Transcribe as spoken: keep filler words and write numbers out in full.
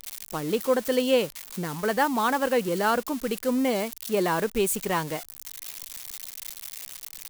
பள்ளிக்கூடத்திலேயே நம்மள தான் மாணவர்கள் எல்லாருக்கும் பிடிக்கும்னு எல்லாரும் பேசிக்கிறாங்க.